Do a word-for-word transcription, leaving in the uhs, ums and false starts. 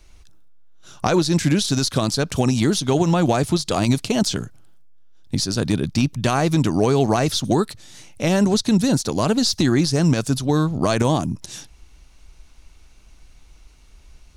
I was introduced to this concept twenty years ago when my wife was dying of cancer. He says, I did a deep dive into Royal Rife's work and was convinced a lot of his theories and methods were right on.